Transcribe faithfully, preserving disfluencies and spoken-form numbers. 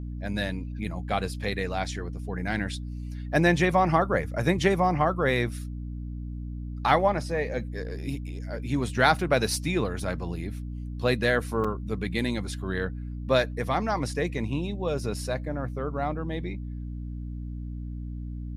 and then, you know, got his payday last year with the 49ers. And then Javon Hargrave. I think Javon Hargrave, I want to say uh, he, uh, he was drafted by the Steelers, I believe, played there for the beginning of his career. But if I'm not mistaken, he was a second or third rounder, maybe.